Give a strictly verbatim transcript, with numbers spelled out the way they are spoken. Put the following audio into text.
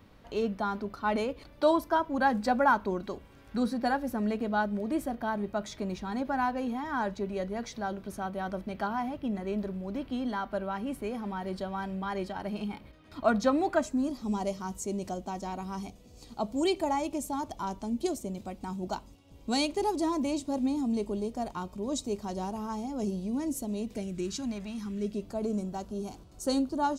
एक दांत उखाड़े तो उसका पूरा जबड़ा तोड़ दो। दूसरी तरफ इस हमले के बाद मोदी सरकार विपक्ष के निशाने पर आ गई है। आरजेडी अध्यक्ष लालू प्रसाद यादव ने कहा है कि नरेंद्र मोदी की लापरवाही से हमारे जवान मारे जा रहे हैं और जम्मू कश्मीर हमारे हाथ से निकलता जा रहा है। अब पूरी कड़ाई के साथ आतंकियों से निपटना होगा। वहीं एक तरफ जहां देश भर में हमले को लेकर आक्रोश देखा जा रहा है, वहीं यूएन समेत कई देशों ने भी हमले की कड़ी निंदा की है। संयुक्त राष्ट्र